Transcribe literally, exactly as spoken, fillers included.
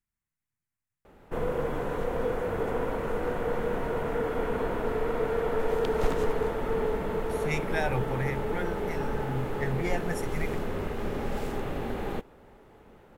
Sí, claro, por ejemplo, el, el, el viernes si tiene que